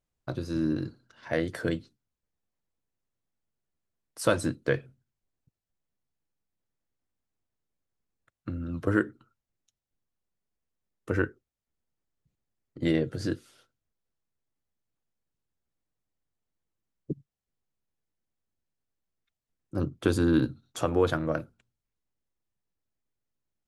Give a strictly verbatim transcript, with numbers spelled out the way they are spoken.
那就是还可以，算是对。嗯，不是，不是，也不是，那就是传播相关。